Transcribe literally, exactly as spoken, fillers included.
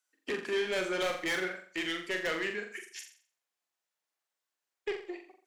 que tiene una sola pierna y nunca camina.